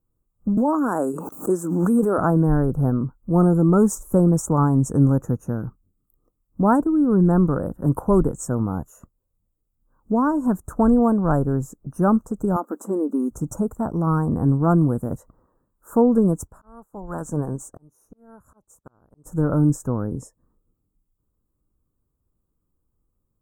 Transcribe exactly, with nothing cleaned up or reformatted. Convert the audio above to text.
Why is "Reader, I married him" one of the most famous lines in literature? Why do we remember it and quote it so much? Why have twenty-one writers jumped at the opportunity to take that line and run with it, folding its powerful resonance and sheer chutzpah into their own stories?